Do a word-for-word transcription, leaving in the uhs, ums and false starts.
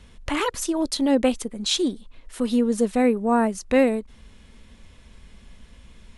Perhaps he ought to know better than she, for he was a very wise bird.